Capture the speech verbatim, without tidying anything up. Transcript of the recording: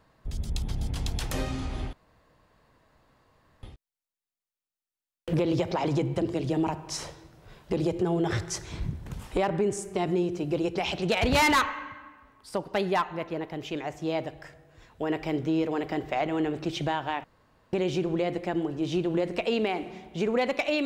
قال لي طلع لي الدم، قال لي مرضت، قال لي تنونخت، يا ربي نستها بنيتي، قال لي تلاحت لي عريانه سوقطيه، قالت لي انا كنمشي مع سيادك وانا كندير وانا كنفعل وانا ما كنتش باغاك، قال لي جي لولادك امي، جي لولادك ايمان، جي لولادك ايمان.